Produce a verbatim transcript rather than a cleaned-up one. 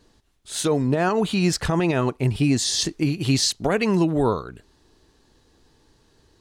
So now he's coming out and he is he's spreading the word